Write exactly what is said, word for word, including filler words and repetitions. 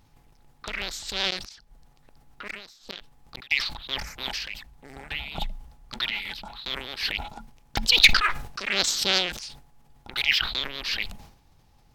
Красавец. Красавец. Гриша хороший. Гриша хороший. Птичка. Красавец. Гриша хороший.